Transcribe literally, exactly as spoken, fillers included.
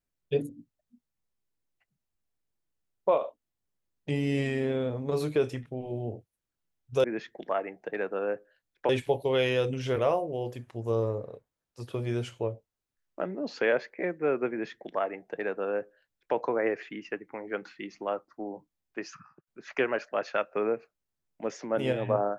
Pá, e, mas o que é tipo da vida escolar inteira, da tens para a Coreia no geral ou tipo da, da tua vida escolar? Mano, não sei, acho que é da, da vida escolar inteira, da tipo, a Coreia é fixe, é tipo um evento fixe lá, tu tens, ficas mais relaxado toda uma semaninha Yeah, yeah. lá